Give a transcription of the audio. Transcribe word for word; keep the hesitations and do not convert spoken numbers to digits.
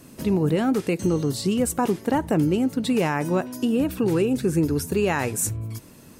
aprimorando tecnologias para o tratamento de água e efluentes industriais.